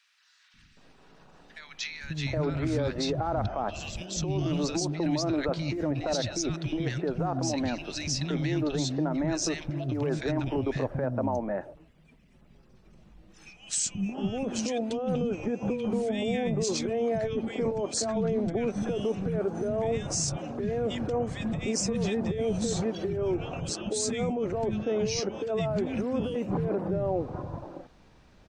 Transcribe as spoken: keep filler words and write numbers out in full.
É o dia de Arafat. Todos os muçulmanos aspiram estar aqui, neste exato momento, seguindo os ensinamentos e o exemplo do profeta Maomé. Muçulmanos de todo o mundo vêm a este local em busca do perdão, bênção e providência de Deus. Oramos ao Senhor pela ajuda e perdão.